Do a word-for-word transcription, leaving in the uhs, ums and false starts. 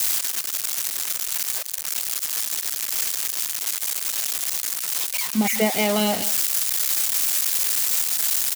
Mas ela